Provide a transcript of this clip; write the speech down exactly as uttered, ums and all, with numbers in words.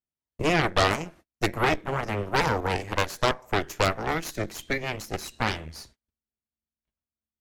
Nearby, the Great Northern Railway had a stop for travelers to experience the springs.